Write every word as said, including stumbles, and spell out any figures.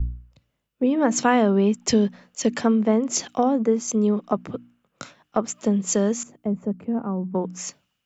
We must find a way to circumvent all these new op- obstacles and secure our votes.